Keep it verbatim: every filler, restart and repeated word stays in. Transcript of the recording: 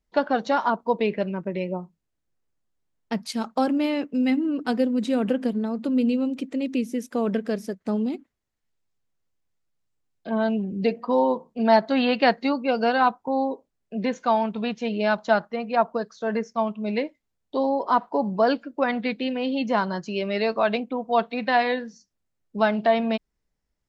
का खर्चा आपको पे करना पड़ेगा। अच्छा, और मैं मैम अगर मुझे ऑर्डर करना हो तो मिनिमम कितने पीसेस का ऑर्डर कर सकता हूँ मैं? अ, देखो, मैं तो ये कहती हूँ कि अगर आपको डिस्काउंट भी चाहिए, आप चाहते हैं कि आपको एक्स्ट्रा डिस्काउंट मिले, तो आपको बल्क क्वांटिटी में ही जाना चाहिए मेरे according. To forty tyres one time में